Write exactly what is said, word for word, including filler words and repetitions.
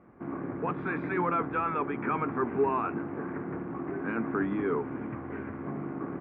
Once they see what I've done, they'll be coming for blood. And for you.